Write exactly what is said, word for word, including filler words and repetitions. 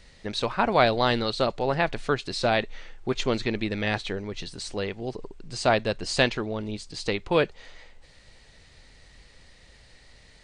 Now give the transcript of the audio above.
them. So how do I align those up? Well, I have to first decide which one's going to be the master and which is the slave. We'll decide that the center one needs to stay put,